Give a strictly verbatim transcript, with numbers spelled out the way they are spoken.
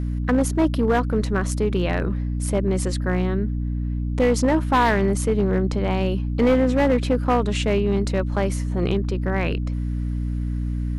"I must make you welcome to my studio," said Missus Graham. "There is no fire in the sitting room today, and it is rather too cold to show you into a place with an empty grate."